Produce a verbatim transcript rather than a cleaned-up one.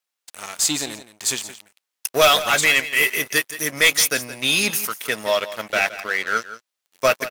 uh, season and decision making. Well, I mean, it, it, it, it makes the need for Kinlaw to come back greater, but the